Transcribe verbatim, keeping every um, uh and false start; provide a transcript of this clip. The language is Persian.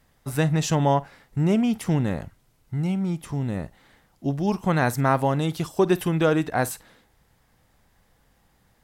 ذهن شما نمیتونه نمیتونه عبور کنه از موانعی که خودتون دارید از